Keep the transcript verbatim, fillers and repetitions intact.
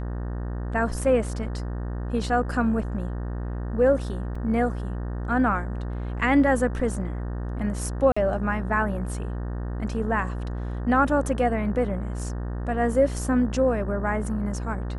Thou sayest it, he shall come with me, will he, nill he, unarmed, and as a prisoner, and the spoil of my valiancy. And he laughed, not altogether in bitterness, but as if some joy were rising in his heart.